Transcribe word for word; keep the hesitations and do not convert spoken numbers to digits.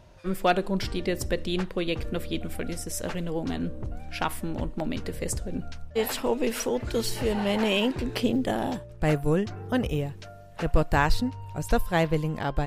Im Vordergrund steht jetzt bei den Projekten auf jeden Fall dieses Erinnerungen schaffen und Momente festhalten. Jetzt habe ich Fotos für meine Enkelkinder. Bei Wohl on Air. Reportagen aus der Freiwilligenarbeit.